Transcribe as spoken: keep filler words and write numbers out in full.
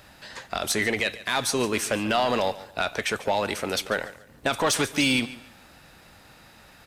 Um, so you're going to get absolutely phenomenal uh, picture quality from this printer. Now, of course, with the